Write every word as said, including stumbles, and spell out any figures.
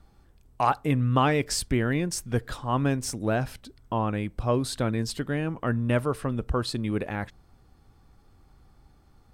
Uh, in my experience, the comments left on a post on Instagram are never from the person you would actually